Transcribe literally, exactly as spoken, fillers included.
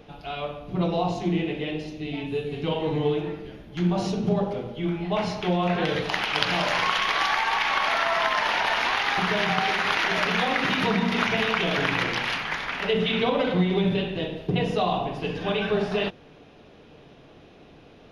uh, put a lawsuit in against the, the, the DOMA ruling, you must support them. You must go on to the help. Because it's the young people who can change everything. And if you don't agree with it, then piss off. It's the twenty-first century.